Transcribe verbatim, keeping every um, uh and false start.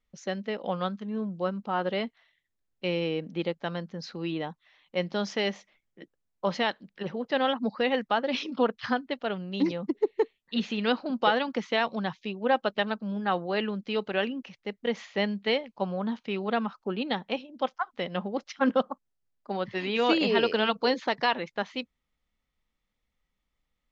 presente o no han tenido un buen padre eh, directamente en su vida. Entonces, eh, o sea, les guste o no a las mujeres, el padre es importante para un niño. Y si no es un padre, aunque sea una figura paterna como un abuelo, un tío, pero alguien que esté presente como una figura masculina, es importante, nos guste o no. Como te digo, es algo que Sí, no lo pueden sacar, está así.